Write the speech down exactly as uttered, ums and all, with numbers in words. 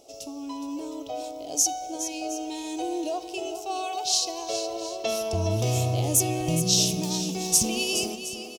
Torn out, there's a blind man looking for a shaft out. There's a rich man sleeping.